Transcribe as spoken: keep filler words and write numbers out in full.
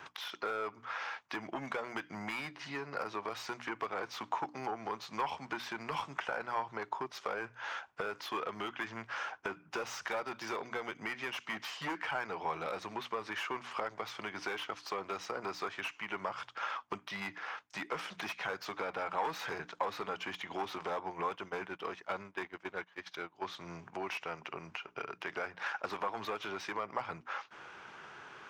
ähm, dem Umgang mit Medien, also was sind wir bereit zu gucken, um uns noch ein bisschen, noch einen kleinen Hauch mehr Kurzweil äh, zu ermöglichen, äh, dass gerade dieser Umgang mit Medien spielt hier keine Rolle. Also muss man sich schon fragen, was für eine Gesellschaft soll das sein, dass solche Spiele macht und die, die Öffentlichkeit sogar da raushält, außer natürlich die große Werbung, Leute, meldet euch an, der Gewinner kriegt der großen Wohlstand und äh, dergleichen. Also warum sollte das jemand machen?